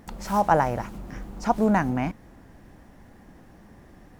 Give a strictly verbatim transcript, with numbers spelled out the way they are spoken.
ชอบอะไรล่ะชอบดูหนังไหม